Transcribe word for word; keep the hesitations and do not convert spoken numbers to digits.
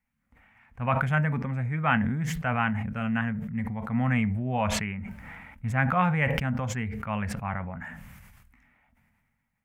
Tai vaikka sä näet jonkun tommosen hyvän ystävän, jota on nähnyt niin kuin vaikka moniin vuosiin, niin sehän kahvihetki on tosi kallisarvoinen.